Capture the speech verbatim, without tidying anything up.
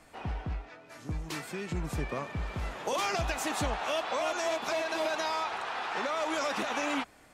Je vous le fais, je ne le fais pas. Oh, l'interception! Oh, oh, oh, Brian Habana! Là, oui, regardez!